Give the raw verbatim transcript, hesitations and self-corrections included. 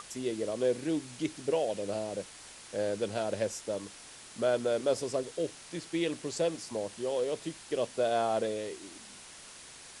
seger. Han är ruggigt bra den här, eh, den här hästen. Men, eh, men som sagt åttio spelprocent snart. Ja, jag tycker att det är... Eh,